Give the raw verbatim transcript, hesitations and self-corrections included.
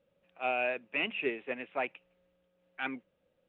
uh, benches, and it's like I'm